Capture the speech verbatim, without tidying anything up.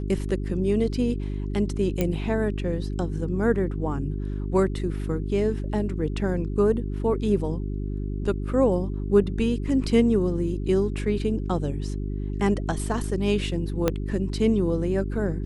if the community and the inheritors of the murdered one were to forgive and return good for evil, the cruel would be continually ill-treating others, and assassinations would continually occur.